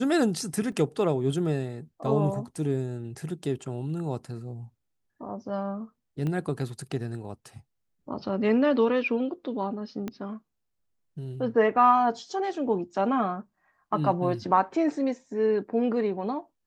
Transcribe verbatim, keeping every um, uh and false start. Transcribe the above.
요즘에는 진짜 들을 게 없더라고. 요즘에 나오는 어, 곡들은 들을 게 좀 없는 것 같아서 맞아. 옛날 거 계속 듣게 되는 것 같아. 맞아. 옛날 노래 좋은 것도 많아, 진짜. 음, 그래서 내가 추천해준 곡 있잖아. 아까 음, 뭐였지? 음. 마틴 스미스, 봉 그리고 너?